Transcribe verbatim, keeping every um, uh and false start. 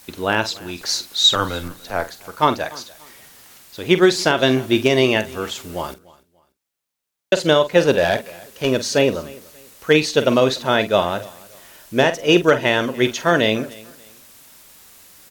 last week's sermon text for context. So Hebrews seven, beginning at verse one. This Melchizedek, king of Salem, priest of the Most High God, met Abraham returning